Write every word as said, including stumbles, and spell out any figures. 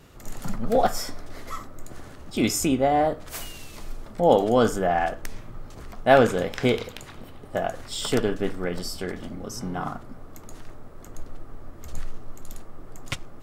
What? Did you see that? What was that? That was a hit that should have been registered and was not.